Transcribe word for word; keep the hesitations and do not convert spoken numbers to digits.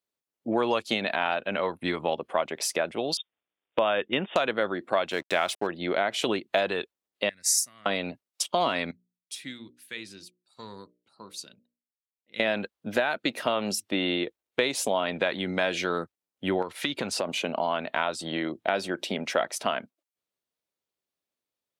we're looking at an overview of all the project schedules. But inside of every project dashboard, you actually edit and assign time to phases per person. And that becomes the baseline that you measure your fee consumption on as you as your team tracks time.